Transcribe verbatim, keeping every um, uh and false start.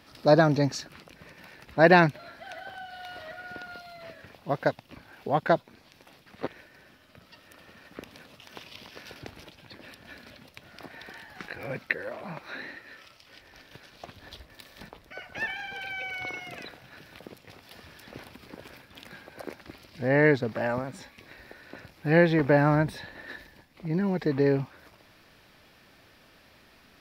Lie down, Jinx. Lie down. Walk up. Walk up. Good girl. There's a balance. There's your balance. You know what to do.